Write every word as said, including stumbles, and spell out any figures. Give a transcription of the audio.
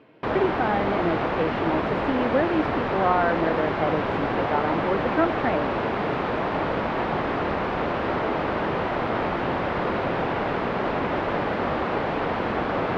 Pretty fun and educational to see where these people are and where they're headed since they got on board the Trump train.